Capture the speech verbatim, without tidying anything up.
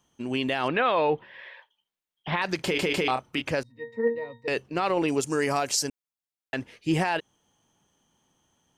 we now know, had the K K K up because it turned out that not only was Murray Hodgson, and he had